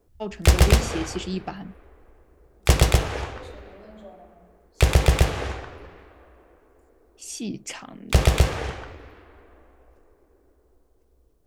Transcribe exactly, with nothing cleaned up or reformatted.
造成的威胁其实一般。细长的。